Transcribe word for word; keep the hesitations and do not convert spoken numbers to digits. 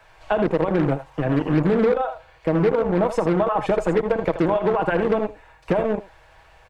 قابلت الراجل ده. يعني الاثنين دول كان بينهم منافسه في الملعب شرسه جدا. كابتن وائل جمعه تقريبا كان